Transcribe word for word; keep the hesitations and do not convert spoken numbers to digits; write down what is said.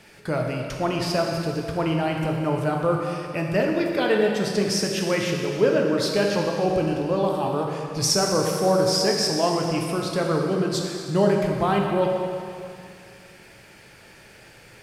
Uh, the twenty-seventh to the twenty-ninth of November. And then we've got an interesting situation. The women were scheduled to open in Lillehammer December fourth to sixth, along with the first ever women's Nordic Combined World